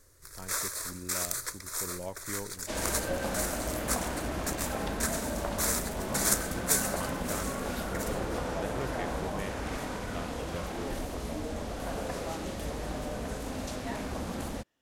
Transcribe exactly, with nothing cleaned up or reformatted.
anche sul, sul colloquio in